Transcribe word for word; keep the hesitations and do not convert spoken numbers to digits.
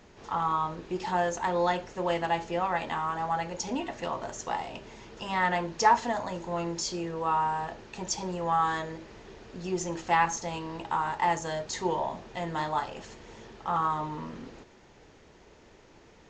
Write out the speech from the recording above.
um, because I like the way that I feel right now and I want to continue to feel this way. And I'm definitely going to uh, continue on using fasting uh, as a tool in my life. Um,